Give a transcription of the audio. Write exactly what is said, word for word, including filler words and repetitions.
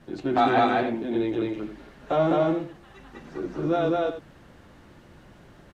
It's living in, in, in England. Um, so that, that